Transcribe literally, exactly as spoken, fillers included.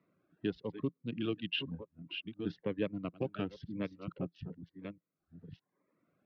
Jest okrutny i logiczny, wystawiany na pokaz i na licytację.